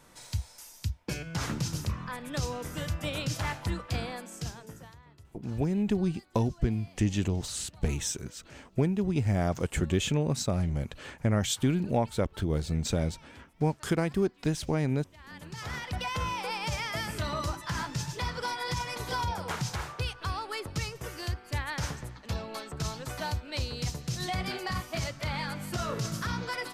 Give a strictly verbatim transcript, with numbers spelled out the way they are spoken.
I know good things have to end sometime. When do we open digital spaces? When do we have a traditional assignment and our student walks up to us and says, well, could I do it this way and this?